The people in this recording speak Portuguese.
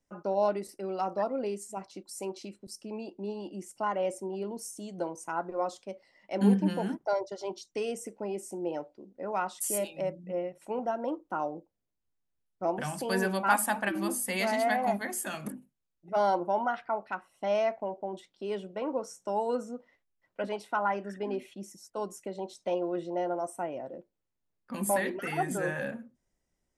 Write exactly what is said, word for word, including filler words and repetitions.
adoro, eu adoro ler esses artigos científicos que me, me esclarecem, me elucidam, sabe? Eu acho que é, é muito Uhum. importante a gente ter esse conhecimento. Eu acho que é, é- Sim. é fundamental. Vamos Pronto, pois eu sim, vou passar faça para você e isso. a gente vai É, conversando. vamos, vamos marcar um café com um pão de queijo bem gostoso para a gente falar aí dos benefícios todos que a gente tem hoje, né, na nossa era. Com Combinado? certeza.